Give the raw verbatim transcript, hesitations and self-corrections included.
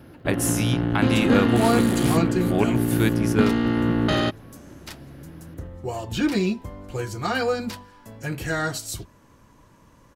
als sie an die äh, Hochschule berufen wurden für diese... While Jimmy plays an island and casts